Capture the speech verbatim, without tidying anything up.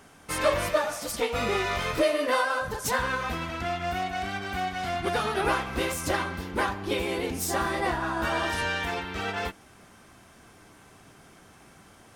Ghostbusters came in, cleaning up the town. We're gonna rock this town, rock it inside out.